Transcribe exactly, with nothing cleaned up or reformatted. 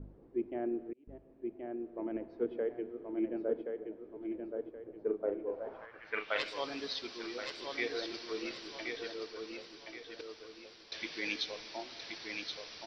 we can read and we can from an Excel sheet into from an Excel sheet into from an Excel sheet Excel file go Excel file. All in this tutorial. If you have any queries, you can get your queries, you can get your queries. Trainings dot com, trainings dot com.